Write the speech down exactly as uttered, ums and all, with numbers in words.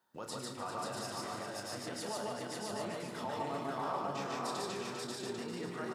What's, What's in your podcast? Guess what? Guess what? You can call on your knowledge.